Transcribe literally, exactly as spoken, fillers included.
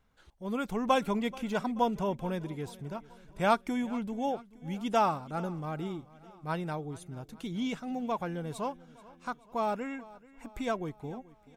오늘의 돌발 경제 퀴즈 한 번 더 보내드리겠습니다. 대학 교육을 두고 위기다라는 말이 많이 나오고 있습니다. 특히 이 학문과 관련해서 학과를 회피하고 있고